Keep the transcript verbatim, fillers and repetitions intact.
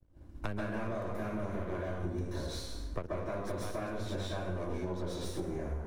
Anava al camp a preparar collites, per tal que els pares deixaren els joves estudiar.